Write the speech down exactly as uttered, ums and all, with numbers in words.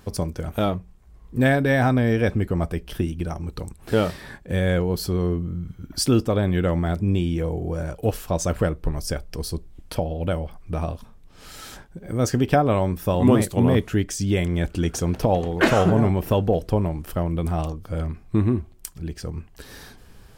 Och sånt, ja. ja. Nej, det handlar ju rätt mycket om att det är krig där mot dem. Ja. Eh, och så slutar den ju då med att Neo eh, offrar sig själv på något sätt och så tar då det här, vad ska vi kalla dem för? Ma- Matrix-gänget liksom tar, tar honom och för bort honom från den här eh, mm-hmm. liksom